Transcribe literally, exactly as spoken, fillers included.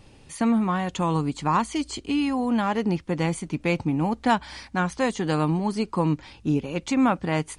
Sam Maja Čolović-Vasić i u narednih pedeset pet minuta nastojaću da vam muzikom i rečima predstavim